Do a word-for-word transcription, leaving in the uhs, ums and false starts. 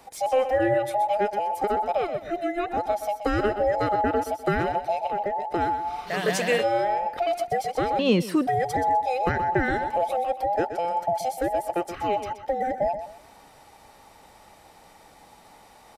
지지를 준비를 괜찮은데 하늘로 받을 수 있다. 받을 수 있다. 너 지금 이 수